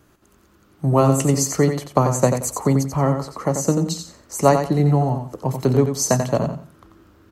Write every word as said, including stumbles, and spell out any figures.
Wellesley Street bisects Queen's Park Crescent slightly north of the loop centre.